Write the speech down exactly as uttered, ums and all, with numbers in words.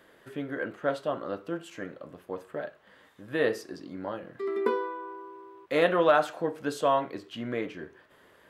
finger and press down on the third string of the fourth fret. This is E minor. And our last chord for this song is G major.